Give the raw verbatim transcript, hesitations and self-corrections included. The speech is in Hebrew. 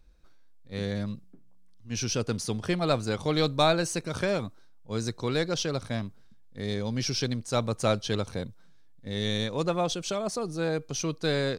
מישהו שאתם סומכים עליו, זה יכול להיות בעל עסק אחר, או איזה קולגה שלכם, או מישהו שנמצא בצד שלכם. עוד דבר שאפשר לעשות זה פשוט